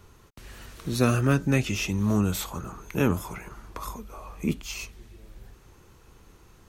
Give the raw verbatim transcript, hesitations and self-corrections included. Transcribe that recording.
زحمت نکشین مونس خانم، نمیخوریم به خدا هیچ.